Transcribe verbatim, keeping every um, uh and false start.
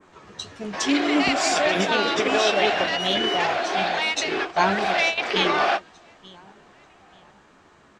To continue his search for treasure, Nandal travels to Bangladesh.